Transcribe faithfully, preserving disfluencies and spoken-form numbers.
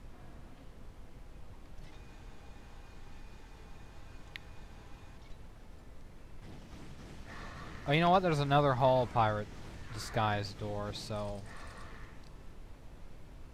Oh, you know what? There's another Hall Pirate disguise door, so...